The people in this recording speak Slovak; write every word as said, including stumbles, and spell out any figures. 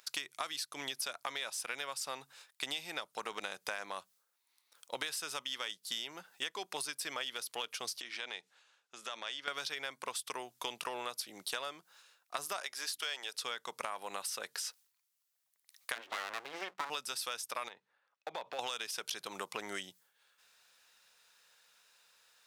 a výzkumnice Amia Srinivasan knihy na podobné téma. Obě se zabývají tím, jakou pozici mají ve společnosti ženy, zda mají ve veřejném prostoru kontrolu nad svým tělem a zda existuje něco jako právo na sex. Každá nabízí pohled ze své strany. Oba pohledy se přitom doplňují.